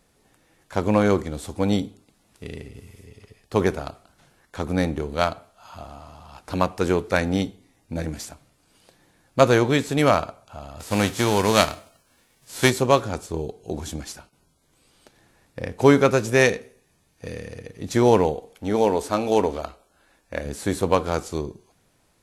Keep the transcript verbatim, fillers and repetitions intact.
格納容器の底に、えー、溶けた核燃料が溜まった状態になりました。また翌日にはそのいち号炉が水素爆発を起こしました。こういう形でいち号炉、に号炉、さん号炉が水素爆発